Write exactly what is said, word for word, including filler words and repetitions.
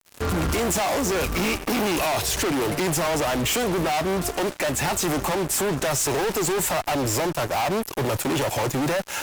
In zu Hause, oh, Entschuldigung, in zu Hause einen schönen guten Abend und ganz herzlich willkommen zu Das Rote Sofa am Sonntagabend und natürlich auch heute wieder